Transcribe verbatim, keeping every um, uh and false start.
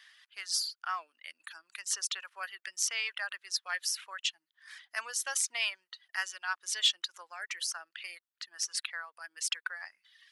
His own income consisted of what had been saved out of his wife's fortune, and was thus named as in opposition to the larger sum paid to Missus Carroll by Mister Gray.